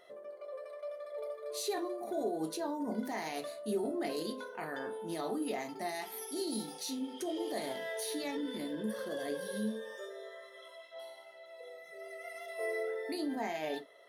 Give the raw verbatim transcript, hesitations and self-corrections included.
相互交融在优美而渺远的易经中的天人合一。另外，